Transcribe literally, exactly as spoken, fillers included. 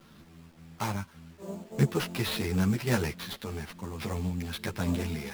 Άρα, μήπως και εσύ να μην διαλέξεις τον εύκολο δρόμο μιας καταγγελίας.